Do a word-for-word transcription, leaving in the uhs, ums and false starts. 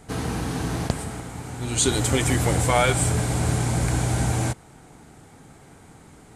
Those are sitting at twenty-three point five.